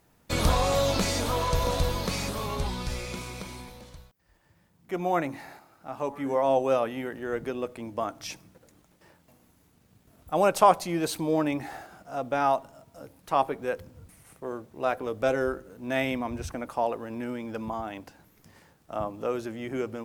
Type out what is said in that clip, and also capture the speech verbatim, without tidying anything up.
Good morning. I hope you are all well. You're, you're a good-looking bunch. I want to talk to you this morning about a topic that, for lack of a better name, I'm just going to call it renewing the mind. Um, those of you who have been